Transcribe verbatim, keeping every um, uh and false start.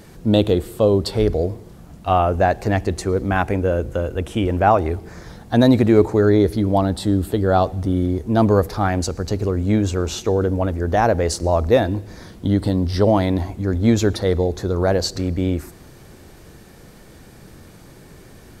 make a faux table uh, that connected to it, mapping the, the, the key and value. And then you could do a query if you wanted to figure out the number of times a particular user stored in one of your database logged in. You can join your user table to the Redis D B